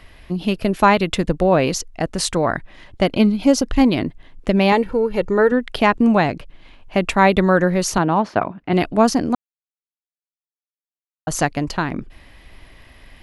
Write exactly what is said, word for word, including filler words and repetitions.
He confided to the boys at the store that, in his opinion, the man who had murdered Captain Wegg had tried to murder his son also, and it wasn't a second time.